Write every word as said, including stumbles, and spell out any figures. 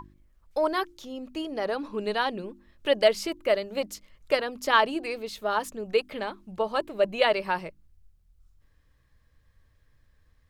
ਉਨ੍ਹਾਂ ਕੀਮਤੀ ਨਰਮ ਹੁਨਰਾਂ ਨੂੰ ਪ੍ਰਦਰਸ਼ਿਤ ਕਰਨ ਵਿੱਚ ਕਰਮਚਾਰੀ ਦੇ ਵਿਸ਼ਵਾਸ ਨੂੰ ਦੇਖਣਾ ਬਹੁਤ ਵਧੀਆ ਰਿਹਾ ਹੈ।